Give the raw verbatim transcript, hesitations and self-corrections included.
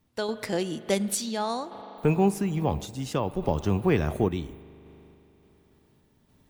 都可以登记哦。本公司以往之绩效不保证未来获利。